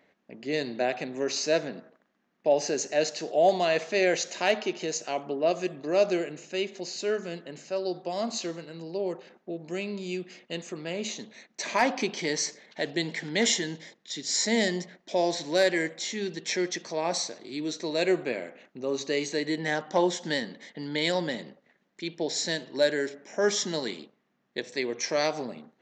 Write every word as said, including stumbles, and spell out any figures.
Again, back in verse seven, Paul says, "As to all my affairs, Tychicus, our beloved brother and faithful servant and fellow bondservant in the Lord, will bring you information." Tychicus had been commissioned to send Paul's letter to the church of Colossae. He was the letter bearer. In those days, they didn't have postmen and mailmen. People sent letters personally if they were traveling.